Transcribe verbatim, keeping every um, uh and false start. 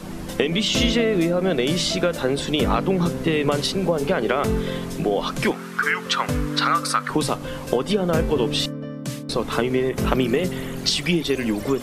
엠비씨 취재에 의하면 A씨가 단순히 아동학대만 신고한 게 아니라 뭐 학교, 교육청, 장학사, 교사 어디 하나 할 것 없이 담임의, 담임의 직위해제를 요구했다.